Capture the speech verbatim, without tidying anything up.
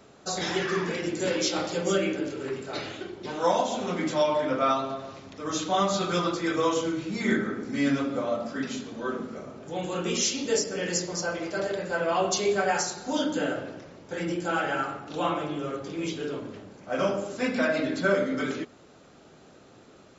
subiectul predicării și a chemării pentru predicare. But we're also going to be talking about the responsibility of those who hear men of God preach the Word of God. Vom vorbi și despre responsabilitatea pe care o au cei care ascultă predicarea oamenilor trimiși de Domnul. I don't think I need to tell you, but if you